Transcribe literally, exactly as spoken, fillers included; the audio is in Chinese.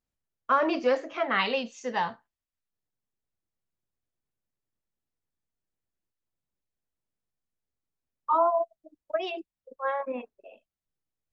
哦，你主要是看哪一类吃的？哦，我也喜欢诶。